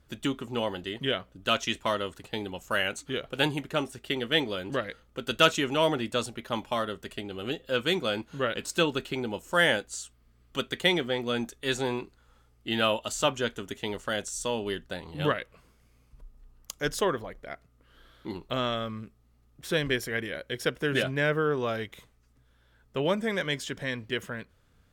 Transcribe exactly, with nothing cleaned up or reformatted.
the Duke of Normandy. Yeah. The duchy is part of the Kingdom of France. Yeah. But then he becomes the King of England. Right. But the Duchy of Normandy doesn't become part of the Kingdom of, of England. Right. It's still the Kingdom of France, but the King of England isn't, you know, a subject of the King of France. It's all a weird thing. You know? Right. It's sort of like that. Mm. Um, same basic idea, except there's yeah. never, like... The one thing that makes Japan different